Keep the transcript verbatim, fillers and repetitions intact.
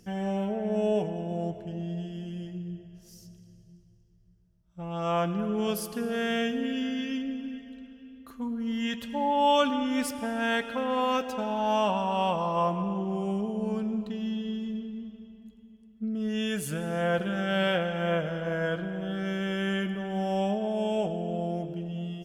Opis Agnus Dei, qui tollis peccata mundi, miserere